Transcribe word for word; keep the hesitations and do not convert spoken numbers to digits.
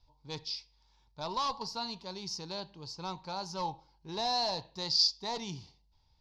veći. Pa je Allah poslanik alejhi selatu vesselam kazao: la tešteri,